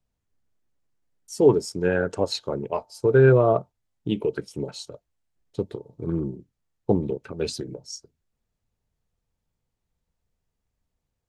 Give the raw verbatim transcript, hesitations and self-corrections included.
そうですね。確かに。あ、それはいいこと聞きました。ちょっと、うん。今度試してみます。